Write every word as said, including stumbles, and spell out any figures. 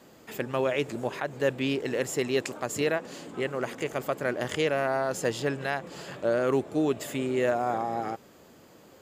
في المواعيد المحددة بالإرساليات القصيرة، لأنه الحقيقة الفترة الأخيرة سجلنا ركود في